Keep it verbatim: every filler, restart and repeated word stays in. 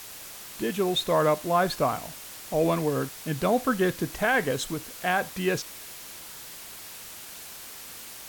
Digital Startup Lifestyle, all one word. And don't forget to tag us with at D S